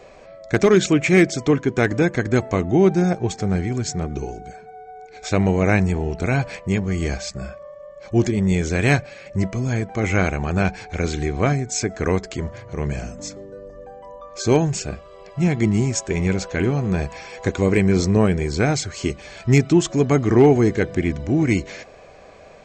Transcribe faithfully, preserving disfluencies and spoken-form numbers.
который случается только тогда, когда погода установилась надолго. С самого раннего утра небо ясно. Утренняя заря не пылает пожаром, она разливается кротким румянцем. Солнце, не огнистое, не раскаленное, как во время знойной засухи, не тускло-багровое, как перед бурей,